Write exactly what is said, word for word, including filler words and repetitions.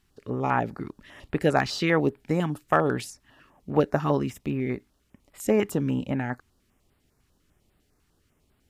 live group, because I share with them first what the Holy Spirit said to me in our